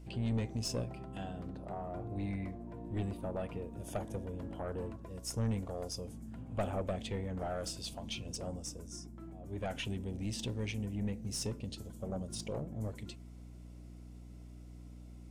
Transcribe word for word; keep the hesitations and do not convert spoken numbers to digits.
Can You Make Me Sick? And uh, we really felt like it effectively imparted its learning goals of about how bacteria and viruses function as illnesses. Uh, we've actually released a version of You Make Me Sick into the Filament store, and we're continuing